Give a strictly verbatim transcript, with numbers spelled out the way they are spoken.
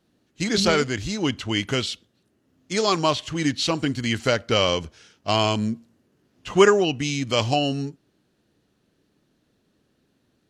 He decided mm-hmm. that he would tweet because Elon Musk tweeted something to the effect of, um, Twitter will be the home